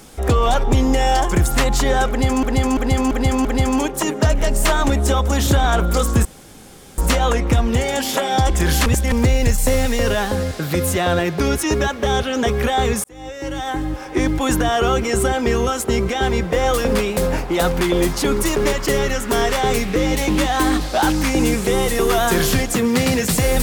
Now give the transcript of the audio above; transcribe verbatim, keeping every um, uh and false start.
От меня при встрече обним, обним, обним, обним, обниму тебя, как самый теплый шар. Просто сделай ко мне шаг, держи с меня семеро, ведь я найду тебя даже на краю севера. И пусть дороги замело снегами белыми, я прилечу к тебе через моря и берега. А ты не верила, держите меня семеро.